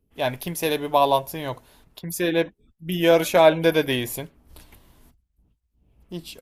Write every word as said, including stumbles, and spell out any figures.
Yani kimseyle bir bağlantın yok. Kimseyle bir yarış halinde de değilsin. Hiç